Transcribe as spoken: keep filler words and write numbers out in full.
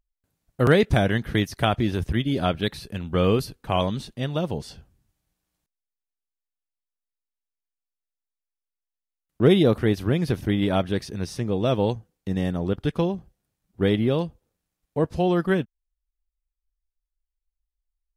Array pattern creates copies of three D objects in rows, columns, and levels. Radial creates rings of three D objects in a single level in an elliptical, radial, or polar grid.